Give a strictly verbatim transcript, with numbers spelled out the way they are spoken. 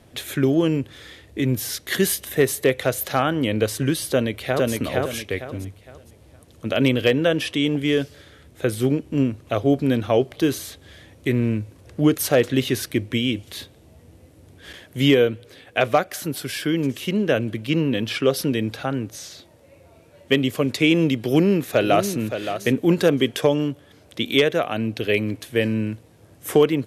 flohen ins Christfest der Kastanien, das lüsterne Kerzen aufstecken. Und an den Rändern stehen wir, versunken, erhobenen Hauptes, in urzeitliches Gebet. Wir, erwachsen zu schönen Kindern, beginnen entschlossen den Tanz. Wenn die Fontänen die Brunnen verlassen, Brunnen verlassen. Wenn unterm Beton die Erde andrängt, wenn vor den